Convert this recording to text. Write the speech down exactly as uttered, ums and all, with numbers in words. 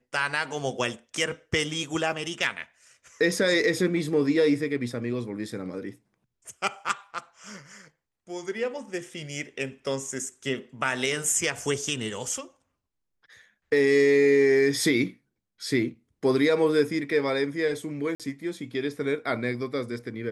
ventana como cualquier película americana. Ese, ese mismo día hice que mis amigos volviesen a Madrid. ¿Podríamos definir entonces que Valencia fue generoso? Eh, sí, sí. Podríamos decir que Valencia es un buen sitio si quieres tener anécdotas de este nivel.